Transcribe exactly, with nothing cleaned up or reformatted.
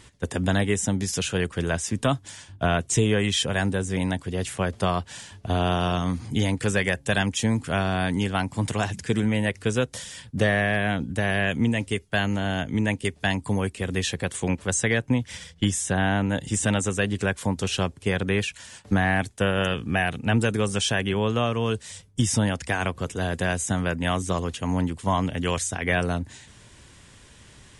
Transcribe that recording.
Tehát ebben egészen biztos vagyok, hogy lesz vita. Uh, célja is a rendezvénynek, hogy egyfajta uh, ilyen közeget teremtsünk, uh, nyilván kontrollált körülmények között, de, de mindenképpen, uh, mindenképpen komoly kérdéseket fogunk veszegetni, hiszen, hiszen ez az egyik legfontosabb kérdés, mert, uh, mert nemzetgazdasági oldalról iszonyat károkat lehet elszenvedni azzal, hogyha mondjuk van egy ország ellen